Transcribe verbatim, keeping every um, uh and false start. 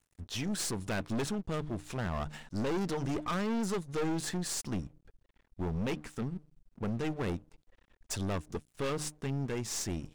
juice of that little purple flower laid on the eyes of those who sleep will make them, when they wake, to love the first thing they see.